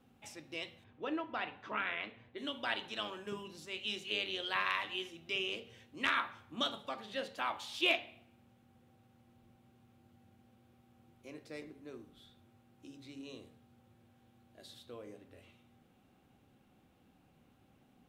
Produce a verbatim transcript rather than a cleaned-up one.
accident. Wasn't nobody crying. Did nobody get on the news and say, is Eddie alive? Is he dead? Nah, motherfuckers just talk shit. Entertainment news, E G N. That's the story of the day.